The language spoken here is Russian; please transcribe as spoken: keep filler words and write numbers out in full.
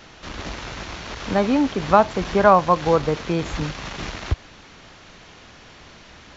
новинки двадцать первого года песни